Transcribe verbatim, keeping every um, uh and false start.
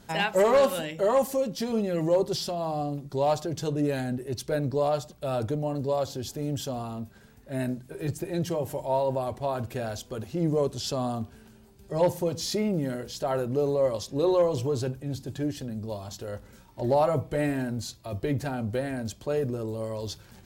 Absolutely. Earl, Earlfoot Junior wrote the song Gloucester Till the End. It's been Gloucester, uh, Good Morning Gloucester's theme song, and it's the intro for all of our podcasts, but he wrote the song. Earlfoot Senior started Little Earls. Little Earls was an institution in Gloucester. A lot of bands, uh, big-time bands, played Little Earls,